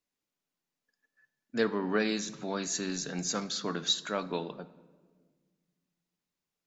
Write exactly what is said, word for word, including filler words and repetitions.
There were raised voices and some sort of struggle.